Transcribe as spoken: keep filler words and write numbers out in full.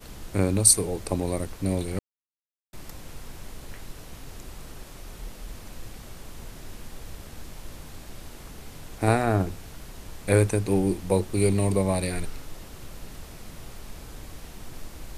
Ee, nasıl o, tam olarak ne oluyor? Ha, evet evet, o Balıklı Göl'ün orada var yani.